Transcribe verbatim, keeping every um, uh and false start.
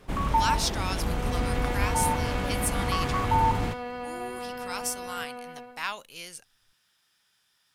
Last straws when Clover crassly hits on Adrian. Ooh, he crossed the line, and the bout is